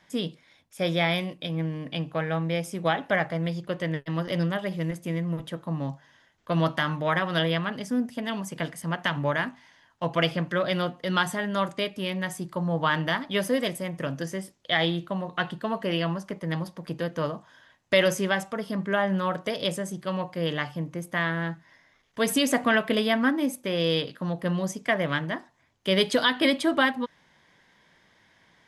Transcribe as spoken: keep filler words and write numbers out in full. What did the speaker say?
Sí, si allá en, en, en Colombia es igual, pero acá en México tenemos, en unas regiones tienen mucho como, como tambora, bueno, le llaman, es un género musical que se llama tambora, o por ejemplo, en, o- en más al norte tienen así como banda. Yo soy del centro, entonces ahí como, aquí como que digamos que tenemos poquito de todo, pero si vas, por ejemplo, al norte, es así como que la gente está pues sí, o sea, con lo que le llaman este, como que música de banda, que de hecho, ah, que de hecho Bad